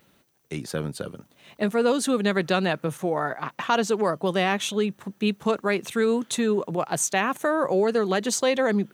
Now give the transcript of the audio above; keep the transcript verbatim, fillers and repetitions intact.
eight seven seven. And for those who have never done that before, how does it work? Will they actually p- be put right through to a staffer or their legislator? I mean,